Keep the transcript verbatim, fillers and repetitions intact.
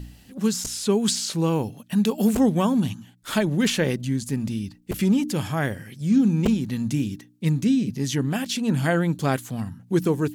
It was so slow and overwhelming. I wish I had used Indeed. If you need to hire, you need Indeed. Indeed is your matching and hiring platform with over